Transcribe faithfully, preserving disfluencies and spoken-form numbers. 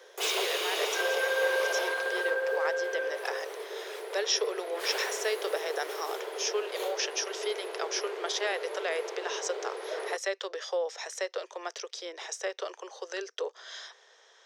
في عمارة كتير كبيرة وعديدة من الأهل بلشوا قلوبهم شو حسيتوا بهيدا النهار، شو الإيموشن، شو الفيلينج أو شو المشاعر اللي طلعت بلحظتها. حسيتوا بخوف، حسيتوا إنكم متروكين، حسيتوا إنكم خذلتوا،